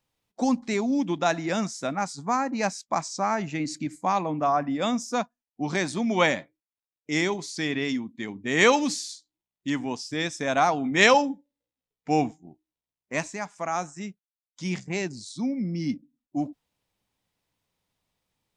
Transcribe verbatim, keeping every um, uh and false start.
conteúdo da aliança, nas várias passagens que falam da aliança, o resumo é: eu serei o teu Deus e você será o meu povo. Essa é a frase que resume o